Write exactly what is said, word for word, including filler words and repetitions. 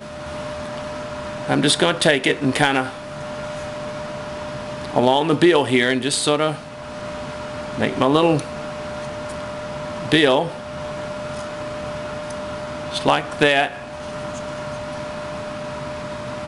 I'm just going to take it and kind of along the bill here and just sort of make my little bill just like that.